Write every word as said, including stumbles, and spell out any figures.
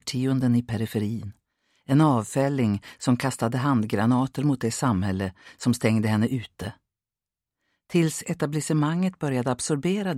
årtionden i periferin. En avfälling som kastade handgranater mot det samhälle som stängde henne ute. Tills etablissemanget började absorbera